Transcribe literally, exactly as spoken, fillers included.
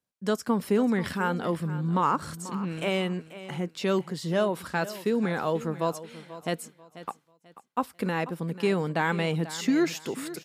dat kan veel meer gaan over macht. En het choken zelf gaat veel meer over wat het afknijpen van de keel en daarmee het zuurstof